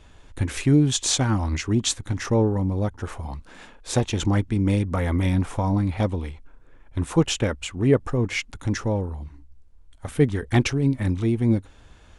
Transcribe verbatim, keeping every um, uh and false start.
Confused sounds reached the control room electrophone, such as might be made by a man falling heavily, and footsteps reapproached the control room. A figure entering and leaving the